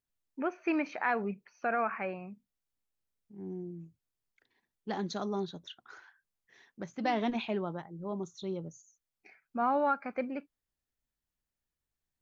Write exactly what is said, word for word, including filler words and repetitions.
بصي مش قوي بصراحة يعني. مم. لا ان شاء الله انا شاطره. بس بقى اغاني حلوه بقى اللي هو مصريه بس. ما هو كاتب لك